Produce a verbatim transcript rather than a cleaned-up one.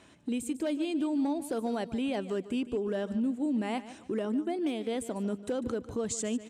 Les citoyens d'Aumont seront appelés à voter pour leur nouveau maire ou leur nouvelle mairesse en octobre prochain.